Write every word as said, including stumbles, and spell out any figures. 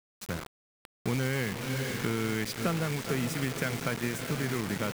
오늘 그 십삼 장부터 이십일 장까지의 스토리를 우리가